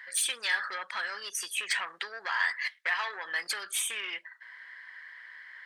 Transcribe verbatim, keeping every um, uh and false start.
去年和朋友一起去成都玩，然后我们就去